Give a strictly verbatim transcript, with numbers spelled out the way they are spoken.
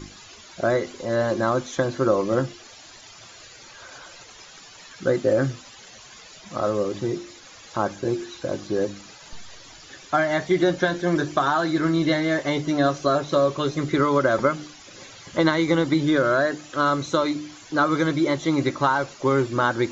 Alright, uh, now it's transferred over. Right there. Auto rotate. Hotfix. That's good. Alright, after you're done transferring the file, you don't need any anything else left, so close the computer or whatever. And now you're gonna be here, alright? Um, so now we're gonna be entering the cloud. Where's mod